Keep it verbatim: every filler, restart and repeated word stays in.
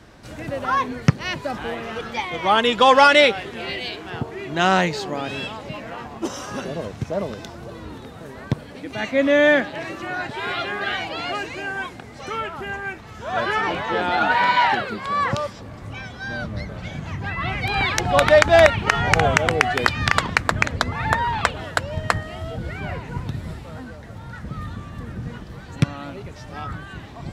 That's a boy. Good, Ronnie. Go, Ronnie. Nice, Ronnie. Settle it. Settle it. Get back in there. Good, Karen. Good job. No, no, no. Go, David. Oh, that was Jake.